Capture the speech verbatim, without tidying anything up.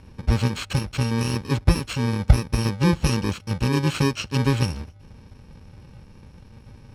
Presence Top ten Live is brought to you in part by Viewfinder's Ability Search and Design.